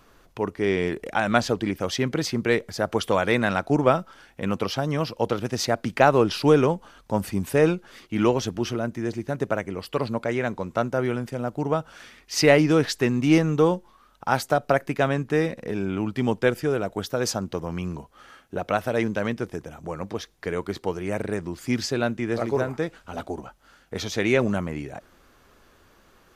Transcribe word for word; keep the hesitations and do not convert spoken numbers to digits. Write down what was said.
porque además se ha utilizado siempre, siempre se ha puesto arena en la curva en otros años, otras veces se ha picado el suelo con cincel y luego se puso el antideslizante para que los toros no cayeran con tanta violencia en la curva. Se ha ido extendiendo hasta prácticamente el último tercio de la cuesta de Santo Domingo, la plaza del Ayuntamiento, etcétera. Bueno, pues creo que podría reducirse el antideslizante a la curva. Eso sería una medida.